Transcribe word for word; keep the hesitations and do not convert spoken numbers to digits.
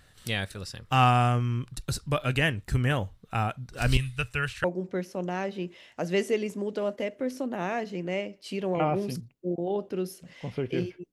Yeah, I feel the same. Um, but again, Kumail. Uh, I mean, the thirst trap. Algum personagem, às vezes eles mudam até personagem, né? Tiram ah, alguns, sim. outros. Com certeza. E